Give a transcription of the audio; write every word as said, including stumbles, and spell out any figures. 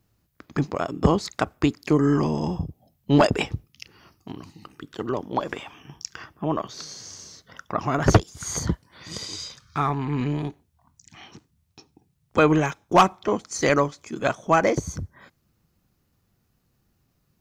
Temporada dos, capítulo nueve. Capítulo nueve. Vámonos con la jornada seis. Um, Puebla cuatro cero Ciudad Juárez.